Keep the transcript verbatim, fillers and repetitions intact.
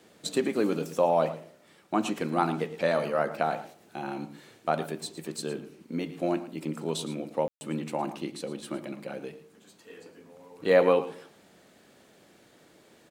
Typically with a thigh, once you can run and get power, you're okay. Um, but if it's if it's a midpoint, you can cause some more problems when you try and kick. So we just weren't going to go there. It just tears a bit more. Yeah, well.